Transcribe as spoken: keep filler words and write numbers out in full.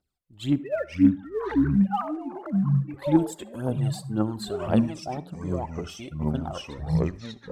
Jeep includes the earliest known surviving automobile pursuit of an artist.